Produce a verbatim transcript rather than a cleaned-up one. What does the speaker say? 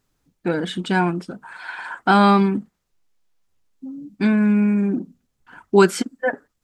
对，是这样子。嗯嗯，我其实。